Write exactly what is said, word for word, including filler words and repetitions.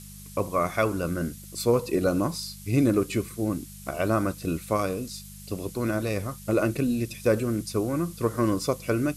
أبغى أحوله من صوت إلى نص. هنا لو تشوفون علامة الفايلز تضغطون عليها. الآن كل اللي تحتاجون تسوونه تروحون لسطح المك